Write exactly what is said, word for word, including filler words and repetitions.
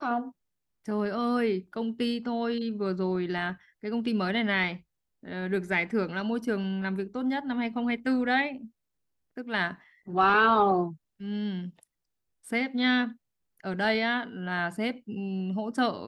Không. Trời ơi, công ty tôi vừa rồi là cái công ty mới này này ờ, được giải thưởng là môi trường làm việc tốt nhất năm hai không hai tư đấy. Tức là Wow. ừm, sếp nha. Ở đây á là sếp ừm, hỗ trợ